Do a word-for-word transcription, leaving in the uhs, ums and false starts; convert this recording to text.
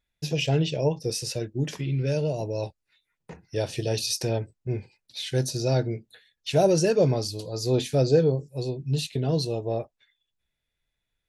Ist wahrscheinlich auch, dass es halt gut für ihn wäre, aber ja, vielleicht ist der, hm, schwer zu sagen. Ich war aber selber mal so. Also ich war selber, also nicht genauso, aber